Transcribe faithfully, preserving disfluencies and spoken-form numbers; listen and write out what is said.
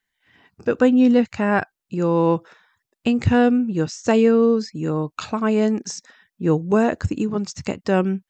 But when you look at your income, your sales, your clients, your work that you wanted to get done,